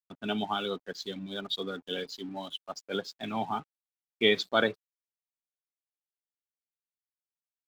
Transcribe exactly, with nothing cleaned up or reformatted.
tenemos algo que sí es muy de nosotros, que le decimos pasteles en hoja, que es para